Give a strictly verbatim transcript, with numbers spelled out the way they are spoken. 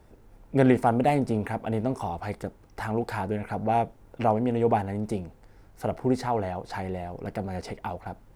เงินรีฟันไม่ได้จริงๆครับอันนี้ต้องขออภัยกับทางลูกค้าด้วยนะครับว่าเราไม่มีนโยบายนั้นจริงๆสำหรับผู้ที่เช่าแล้วใช้แล้วและกำลังจะเช็คเอาท์ครับ